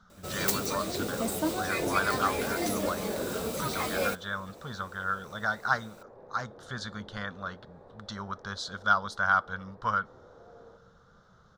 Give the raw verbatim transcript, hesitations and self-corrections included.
Jalen's wants to do. Like, line up out there to the lane. Please don't get hurt, Jalen. Please don't get hurt. Like, I, I, I physically can't, like, deal with this if that was to happen, but